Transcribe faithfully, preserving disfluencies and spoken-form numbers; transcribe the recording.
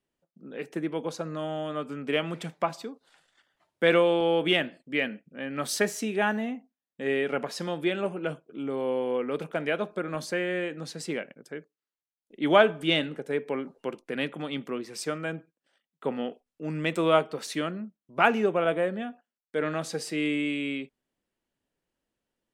este tipo de cosas no, no tendrían mucho espacio. Pero bien, bien. Eh, no sé si gane. Eh, repasemos bien los, los, los, los otros candidatos, pero no sé, no sé si gane. ¿Sí? Igual bien, ¿sí? por, por tener como improvisación, de, como un método de actuación válido para la academia, pero no sé si...